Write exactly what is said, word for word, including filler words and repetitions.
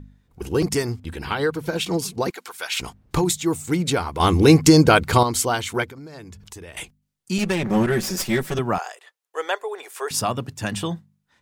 With LinkedIn, you can hire professionals like a professional. Post your free job on linkedin dot com slash recommend today. eBay Motors is here for the ride. Remember when you first saw the potential?